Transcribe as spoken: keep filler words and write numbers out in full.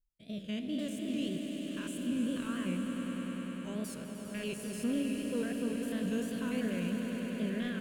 Industry has been high. Also, I see some people are focused on just hiring and not